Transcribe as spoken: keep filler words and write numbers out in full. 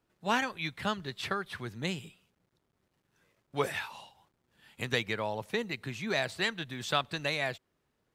why don't you come to church with me? Well, and they get all offended because you ask them to do something, they ask